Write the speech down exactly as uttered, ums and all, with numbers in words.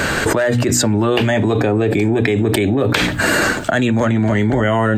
Flash gets some love, man, but look at, look at, look at, look at, look. I need more, need more, need more.